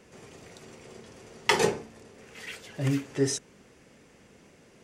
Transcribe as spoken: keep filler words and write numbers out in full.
I think this